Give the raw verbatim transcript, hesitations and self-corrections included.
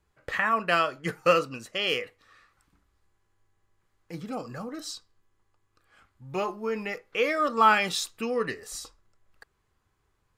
pound out your husband's head and you don't notice? But when the airline stewardess